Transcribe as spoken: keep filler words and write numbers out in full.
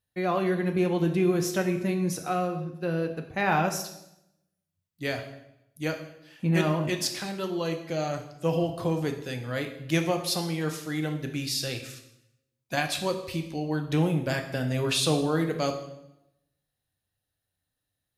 all you're going to be able to do is study things of the the past. Yeah. Yep. You know, it, it's kind of like uh, the whole COVID thing, right? Give up some of your freedom to be safe. That's what people were doing back then. They were so worried about